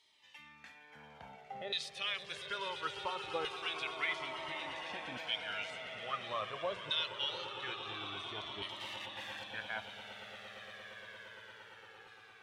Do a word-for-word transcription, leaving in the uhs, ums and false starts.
And it's time to spill over responsibility, friends at Raising Cane's Chicken Fingers. One love. It was not all good news yesterday. It happened.